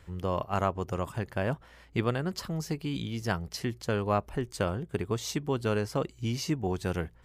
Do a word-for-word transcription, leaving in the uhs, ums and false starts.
좀 더 알아보도록 할까요? 이번에는 창세기 이 장 칠 절과 팔 절 그리고 십오 절에서 이십오 절을